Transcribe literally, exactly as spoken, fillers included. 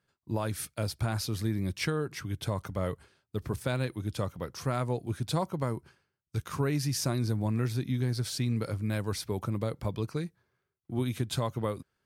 life as pastors leading a church. We could talk about the prophetic. We could talk about travel. We could talk about the crazy signs and wonders that you guys have seen but have never spoken about publicly. We could talk about